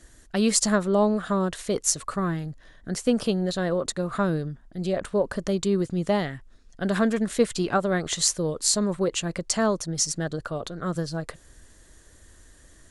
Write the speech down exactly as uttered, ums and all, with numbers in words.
I used to have long, hard fits of crying, and thinking that I ought to go home, and yet what could they do with me there? And a hundred and fifty other anxious thoughts, some of which I could tell to Missus Medlicott, and others I could